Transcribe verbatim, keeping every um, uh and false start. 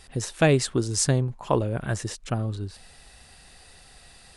His face was the same colour as his trousers.